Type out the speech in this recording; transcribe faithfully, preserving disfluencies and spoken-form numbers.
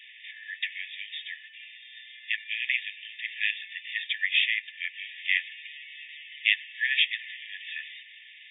referred to as Ulster, embodies a multifaceted history shaped by both Gaelic and British influences.